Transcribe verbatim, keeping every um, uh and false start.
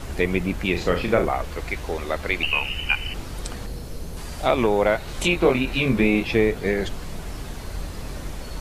M D P e soci dall'altro che con la Previmont. Allora, titoli invece eh,